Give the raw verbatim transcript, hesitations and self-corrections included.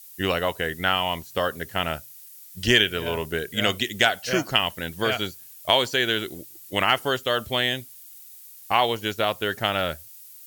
you're like, okay, now I'm starting to kind of get it a yeah. little bit. You yeah. know, get, got true yeah. confidence versus yeah. I always say there's when I first started playing, I was just out there kind of